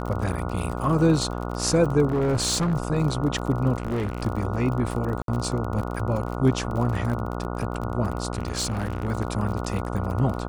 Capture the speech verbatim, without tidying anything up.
But then again others said there were some things which could not wait to be laid before a council, but about which one had at once to decide whether to undertake them or not.